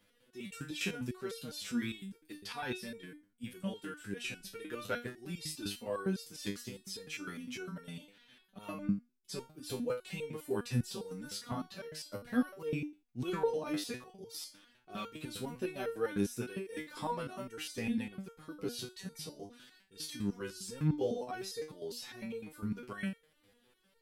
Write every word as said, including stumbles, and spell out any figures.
the tradition of the Christmas tree, it ties into even older traditions, but it goes back at least as far as the sixteenth century in Germany. Um, so, so what came before tinsel in this context? Apparently, literal icicles. Uh, because one thing I've read is that a, a common understanding of the purpose of tinsel is to resemble icicles hanging from the branch.